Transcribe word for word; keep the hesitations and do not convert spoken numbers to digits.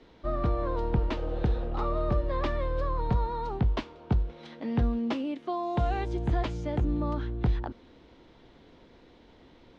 all night long. And no need for words, your touch says more.